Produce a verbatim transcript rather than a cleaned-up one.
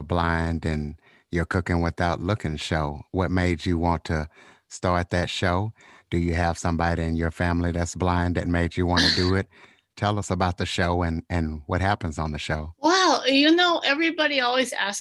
Blind and your Cooking Without Looking show. What made you want to start that show? Do you have somebody in your family that's blind that made you want to do it? Tell us about the show and, and what happens on the show. Well, you know, everybody always asks